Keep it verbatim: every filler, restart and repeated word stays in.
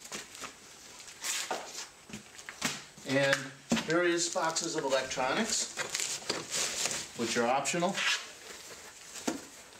And various boxes of electronics, which are optional.